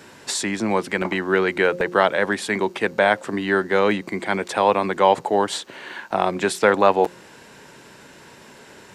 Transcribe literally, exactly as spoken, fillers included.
season was going to be really good. They brought every single kid back from a year ago. You can kind of tell it on the golf course, um, just their level